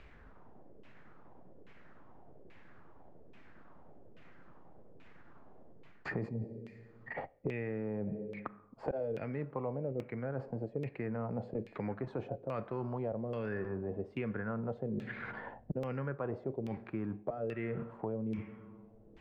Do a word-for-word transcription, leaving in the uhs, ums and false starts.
Sí, sí. Eh, o sea, a mí por lo menos lo que me da la sensación es que no, no sé, como que eso ya estaba todo muy armado de- desde siempre, ¿no? No sé, no, no me pareció como que el padre fue un